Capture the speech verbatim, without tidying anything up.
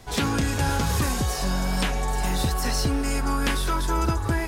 终于到了飞走，天使在心里不愿说出的回